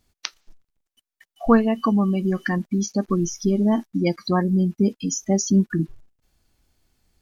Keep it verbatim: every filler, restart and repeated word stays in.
Juega como mediocampista por izquierda y actualmente está sin club.